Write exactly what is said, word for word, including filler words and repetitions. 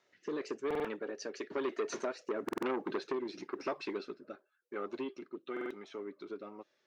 Selleks, et veganipered saaksid kvaliteetset arstiabi nõu, kuidas tervislikult lapsi kasvatada, peavad riiklikud toitumissoovitused andma